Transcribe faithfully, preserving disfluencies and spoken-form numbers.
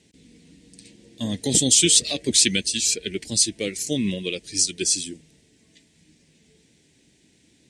Un consensus approximatif est le principal fondement de la prise de décision.